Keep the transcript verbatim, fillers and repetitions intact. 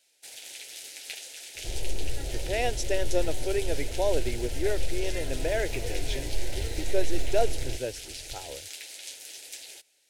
Japan stands on a footing of equality with European and American nations because it does possess this power.